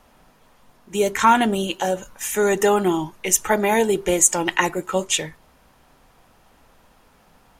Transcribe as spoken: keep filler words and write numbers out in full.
The economy of Furudono is primarily based on agriculture.